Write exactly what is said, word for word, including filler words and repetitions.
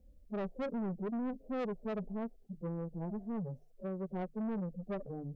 but I certainly did not care to set a pasture without a harness or without the money to get one.